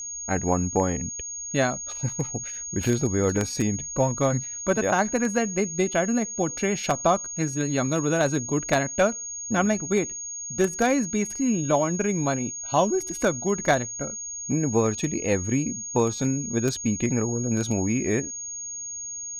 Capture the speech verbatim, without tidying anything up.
at one point. Yeah. Which is the weirdest scene. Concord. But the yeah. fact that is that they, they try to like portray Shatak, his younger brother, as a good character. And mm. I'm like, wait, this guy is basically laundering money. How is this a good character? Virtually every person with a speaking role in this movie is